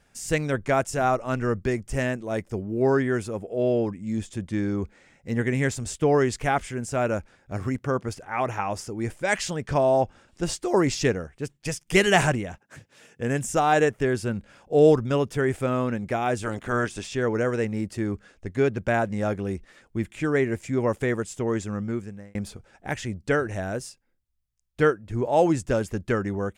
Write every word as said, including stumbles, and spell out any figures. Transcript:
sing their guts out under a big tent like the warriors of old used to do. And you're going to hear some stories captured inside a, a repurposed outhouse that we affectionately call the story shitter. Just just get it out of you. And inside it, there's an old military phone, and guys are encouraged to share whatever they need to, the good, the bad, and the ugly. We've curated a few of our favorite stories and removed the names. Actually, Dirt has. Dirt, who always does the dirty work,